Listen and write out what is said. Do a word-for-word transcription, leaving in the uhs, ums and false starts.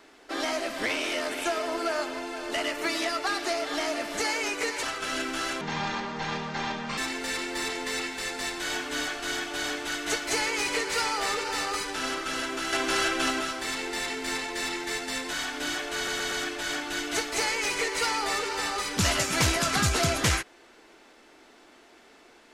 Let it free your soul up. Let it free your body. Let it take it. To take control. To take control. Let it free your body.